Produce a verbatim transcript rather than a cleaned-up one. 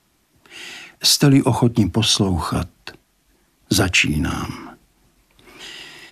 Jste-li ochotní poslouchat, začínám.